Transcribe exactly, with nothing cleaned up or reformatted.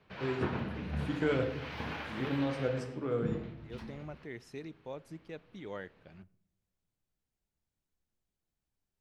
Fica, fica no nosso nariz cruel aí. Eu tenho uma terceira hipótese que é pior, cara.